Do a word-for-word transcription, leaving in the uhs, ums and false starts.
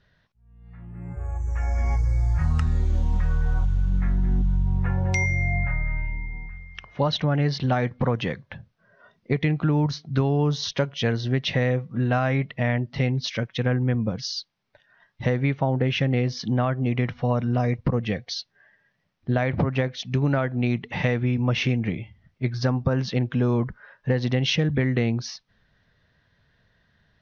First one is light project. It includes those structures which have light and thin structural members. Heavy foundation is not needed for light projects. Light projects do not need heavy machinery. Examples include residential buildings,